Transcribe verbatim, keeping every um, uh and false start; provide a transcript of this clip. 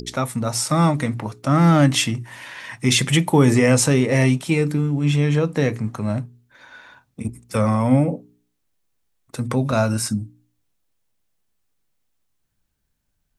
da fundação, que é importante, esse tipo de coisa. E essa aí, é aí que entra o engenheiro geotécnico, né? Então, tô empolgado, assim.